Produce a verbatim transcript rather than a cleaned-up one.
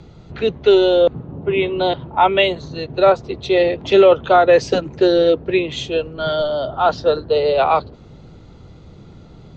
cât prin amenzi drastice celor care sunt prinși în astfel de acte.